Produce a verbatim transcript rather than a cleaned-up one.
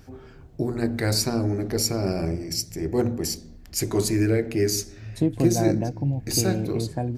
Una casa, una casa, este, bueno, pues se considera que es, Sí, que pues es, la eh, verdad como que exacto, es algo